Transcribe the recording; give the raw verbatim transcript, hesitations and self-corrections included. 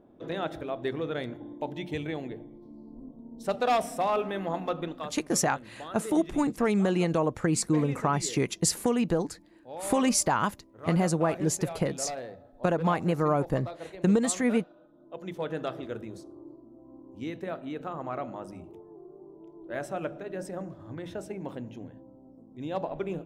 हैं आजकल, आप देख लो जरा, इन पबजी खेल रहे होंगे। Check this out. A four point three million dollars preschool in Christchurch is fully built, fully staffed, and has a wait list of kids. But it might never open. The Ministry of अपनी फौजें दाखिल कर दी उसने। ये था ये था हमारा माजी। ऐसा लगता है जैसे हम हमेशा से ही मखंचू हैं। यानी अब अपनी